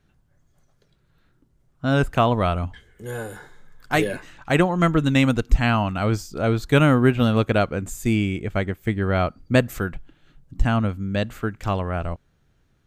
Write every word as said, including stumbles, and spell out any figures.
Uh, it's Colorado. Uh, I yeah. I don't remember the name of the town. I was I was gonna originally look it up and see if I could figure out Medford, the town of Medford, Colorado.